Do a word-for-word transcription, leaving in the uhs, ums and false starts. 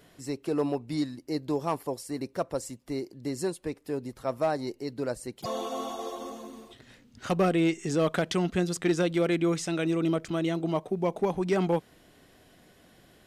Que le mobile est de renforcer les capacités des inspecteurs du travail et de la sécurité. Habari za wakati mpenzi msikilizaji wa Radio Isanganiro, ni matumaini yangu makubwa kuwa hujambo